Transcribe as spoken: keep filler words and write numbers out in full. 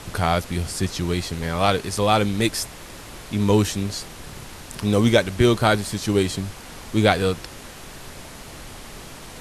Cosby situation, man. A lot of it's a lot of mixed emotions. You know, we got the Bill Cosby situation. We got the